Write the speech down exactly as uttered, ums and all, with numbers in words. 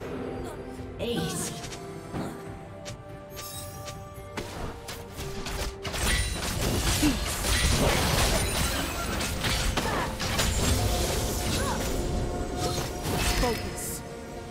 Ace. Focus.